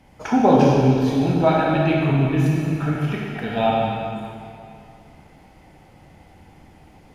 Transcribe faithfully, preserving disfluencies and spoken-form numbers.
der Oktoberrevolution war er mit den Kommunisten in Konflikt geraten.